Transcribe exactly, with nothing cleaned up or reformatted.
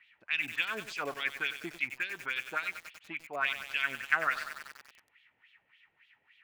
Annie Jones celebrates her fifty-third birthday. She played Jane Harris